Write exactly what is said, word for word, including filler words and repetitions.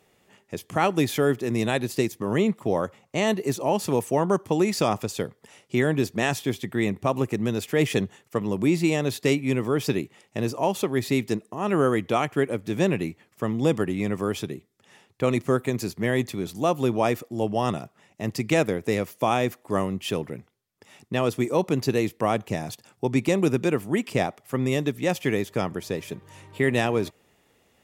has proudly served in the United States Marine Corps, and is also a former police officer. He earned his master's degree in public administration from Louisiana State University and has also received an honorary doctorate of divinity from Liberty University. Tony Perkins is married to his lovely wife, Lawana, and together they have five grown children. Now, as we open today's broadcast, we'll begin with a bit of recap from the end of yesterday's conversation. Here now is